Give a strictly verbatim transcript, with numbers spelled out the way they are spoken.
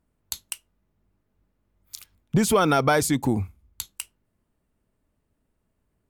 This one na bicycle.